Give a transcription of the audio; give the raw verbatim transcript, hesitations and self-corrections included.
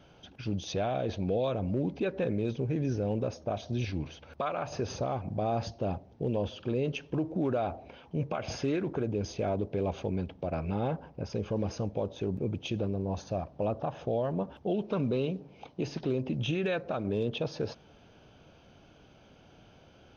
judiciais, mora, multa e até mesmo revisão das taxas de juros. Para acessar, basta o nosso cliente procurar um parceiro credenciado pela Fomento Paraná. Essa informação pode ser obtida na nossa plataforma ou também esse cliente diretamente acessar